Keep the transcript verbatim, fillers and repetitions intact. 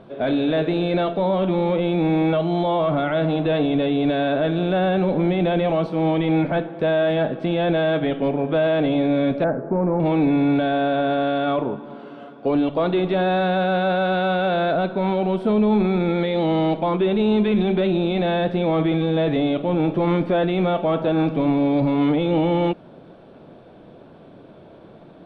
الذين قالوا إن الله عهد إلينا ألا نؤمن لرسول حتى يأتينا بقربان تأكله النار قل قد جاءكم رسل من قبلي بالبينات وبالذي قلتم فلم قتلتموهم إن